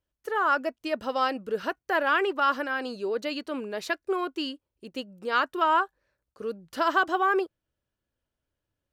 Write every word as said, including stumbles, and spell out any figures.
अत्र आगत्य भवान् बृहत्तराणि वाहनानि योजयितुं न शक्नोति इति ज्ञात्वा क्रुद्धः भवामि।